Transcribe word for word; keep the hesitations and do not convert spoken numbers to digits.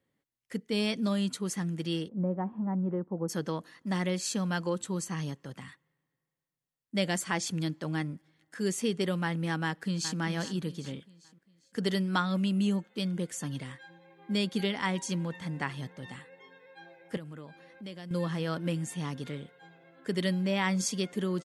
그때 너희 조상들이 내가 행한 일을 보고서도 나를 시험하고 조사하였도다. 내가 사십 년 동안 그 세대로 말미암아 근심하여 이르기를 그들은 마음이 미혹된 백성이라 내 길을 알지 못한다 하였도다. 그러므로 내가 노하여 맹세하기를 그들은 내 안식에 들어오지